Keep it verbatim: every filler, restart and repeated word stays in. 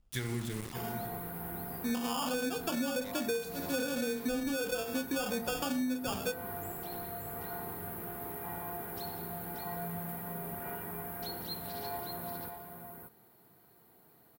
जरूर जरूर